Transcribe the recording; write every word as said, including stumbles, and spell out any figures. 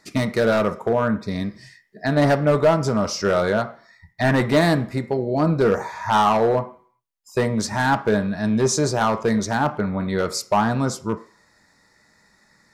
can't get out of quarantine, and they have no guns in Australia. And again, people wonder how things happen, and this is how things happen when you have spineless